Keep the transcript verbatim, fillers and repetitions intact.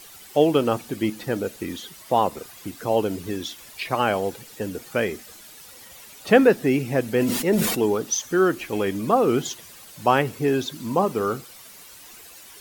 old enough to be Timothy's father. He called him his child in the faith. Timothy had been influenced spiritually most by his mother,